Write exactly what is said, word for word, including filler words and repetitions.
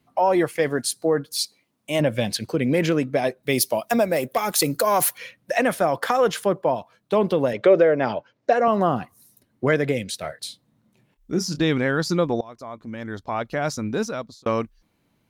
all your favorite sports and events, including Major League ba- Baseball, M M A, boxing, golf, the N F L, college football. Don't delay. Go there now. Bet online, where the game starts. This is David Harrison of the Locked On Commanders podcast, and this episode